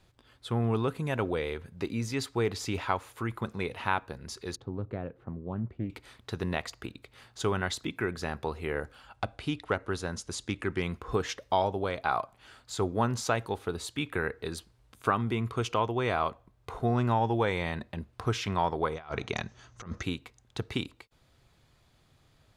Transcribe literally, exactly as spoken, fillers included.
So when we're looking at a wave, the easiest way to see how frequently it happens is to look at it from one peak to the next peak. So in our speaker example here, a peak represents the speaker being pushed all the way out. So one cycle for the speaker is from being pushed all the way out, pulling all the way in, and pushing all the way out again from peak to peak.